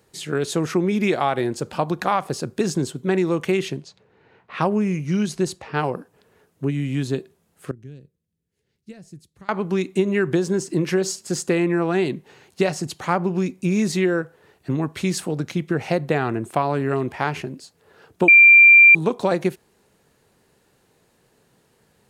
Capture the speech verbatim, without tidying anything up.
or a social media audience, a public office, a business with many locations. How will you use this power? Will you use it for good? Yes, it's probably in your business interests to stay in your lane. Yes, it's probably easier and more peaceful to keep your head down and follow your own passions. But what would it look like if